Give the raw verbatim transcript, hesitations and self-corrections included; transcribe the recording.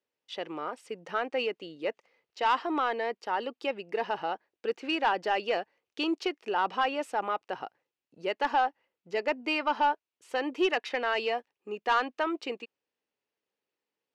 शर्मा सिद्धान्तयति यत् चाहमान चालुक्यविग्रहः पृथ्वीराजाय किञ्चित् लाभाय समाप्तः, यतः जगद्देवः सन्धिरक्षणाय नितान्तं चिन्ति